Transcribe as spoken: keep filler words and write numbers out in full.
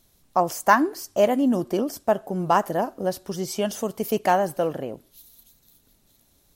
Els tancs eren inútils per combatre les posicions fortificades del riu.